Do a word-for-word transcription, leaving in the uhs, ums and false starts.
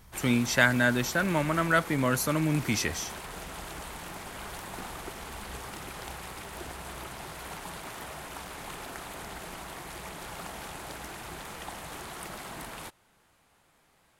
تو این شهر نداشتن، مامانم رفت بیمارستان و مون پیشش.